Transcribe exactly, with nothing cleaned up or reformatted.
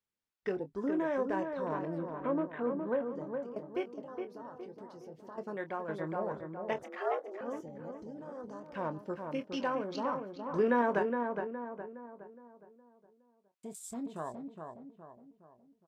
Go to Blue Nile dot com and use promo code LISTEN to get fifty dollars off your purchase of five hundred dollars or more. That's code LISTEN at Blue Nile dot com for fifty dollars off. Blue Nile dot com. Essential.